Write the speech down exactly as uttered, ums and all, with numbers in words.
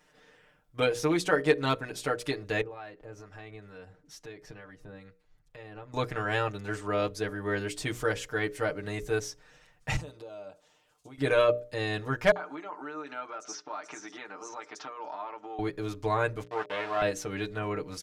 But so we start getting up, and it starts getting daylight as I'm hanging the sticks and everything. And I'm looking around, and there's rubs everywhere. There's two fresh scrapes right beneath us. And uh, we get up, and we're kind of, we don't really know about the spot because, again, it was like a total audible. We, it was blind before daylight, so we didn't know what it was